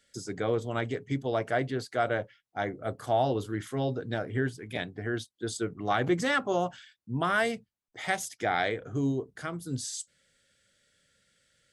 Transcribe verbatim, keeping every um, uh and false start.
ago is when I get people like, I just got a, I, a call, was referred. Now here's, again, here's just a live example. My pest guy who comes and